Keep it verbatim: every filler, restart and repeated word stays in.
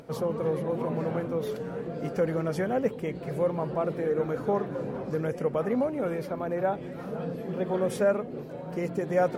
Otros, otros monumentos históricos nacionales que, que forman parte de lo mejor de nuestro patrimonio, de esa manera reconocer que este teatro